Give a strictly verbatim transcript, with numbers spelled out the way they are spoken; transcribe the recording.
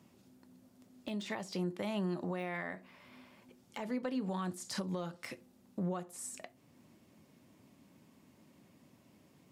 interesting thing where everybody wants to look what's